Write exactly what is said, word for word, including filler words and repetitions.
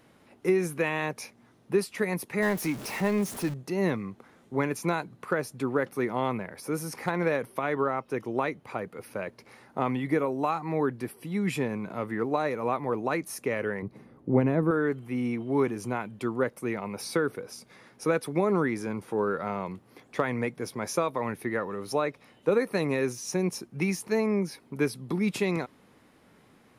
is that this transparency tends to dim when it's not pressed directly on there. So this is kind of that fiber optic light pipe effect. Um, you get a lot more diffusion of your light, a lot more light scattering whenever the wood is not directly on the surface. So that's one reason for um, trying to make this myself. I want to figure out what it was like. The other thing is, since these things, this bleaching